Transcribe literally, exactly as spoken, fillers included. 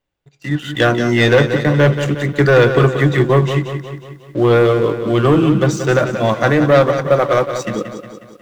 كتير يعني لعبت كام لعبة شوتنج كده، كول اوف ديوتي وبابجي و... ولول. بس لا، هو حاليا بقى بحب العب العاب بي سي بقى.